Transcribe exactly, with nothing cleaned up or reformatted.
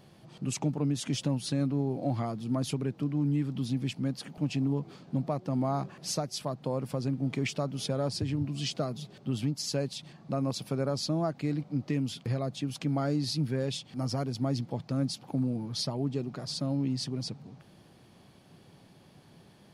dos compromissos que estão sendo honrados, mas sobretudo o nível dos investimentos que continua num patamar satisfatório, fazendo com que o estado do Ceará seja um dos estados, dos vinte e sete da nossa federação, aquele em termos relativos que mais investe nas áreas mais importantes como saúde, educação e segurança pública.